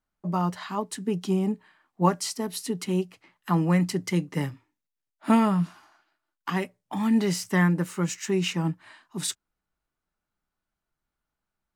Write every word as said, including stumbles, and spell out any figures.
about how to begin, what steps to take, and when to take them. Huh. I understand the frustration of